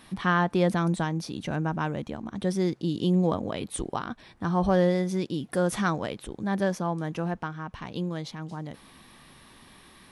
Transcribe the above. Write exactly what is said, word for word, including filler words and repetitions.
他第二张专辑九零八八 Radio 嘛，就是以英文为主啊，然后或者是以歌唱为主，那这个时候我们就会帮他排英文相关的。